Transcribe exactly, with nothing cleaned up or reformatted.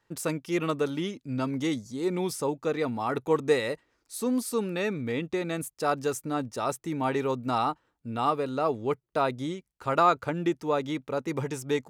ಸಂಕೀರ್ಣದಲ್ಲಿ ನಮ್ಗೆ ಏನೂ ಸೌಕರ್ಯ ಮಾಡ್ಕೊಡ್ದೇ ಸುಮ್ಸುಮ್ನೆ ಮೇಂಟೆನೆನ್ಸ್ ಚಾರ್ಜಸ್ನ ಜಾಸ್ತಿ ಮಾಡಿರೋದ್ನ ನಾವೆಲ್ಲ ಒಟ್ಟಾಗಿ ಖಡಾಖಂಡಿತ್ವಾಗಿ ಪ್ರತಿಭಟಿಸ್ಬೇಕು.